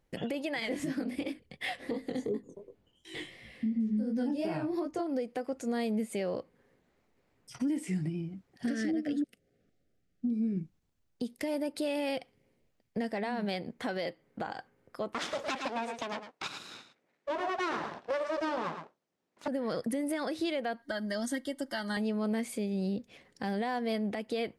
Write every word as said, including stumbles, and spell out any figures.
できないですよね。そうそうそう。うそうん、なんか、ゲームほとんど行ったことないんですよ。そうですよね。私はい。なんかいも、うんうん。一回だけ、なんかラーうん。メン食べたこと。そうでも全然お昼だったんでお酒とか何もなしに、あの、ラーメンだけ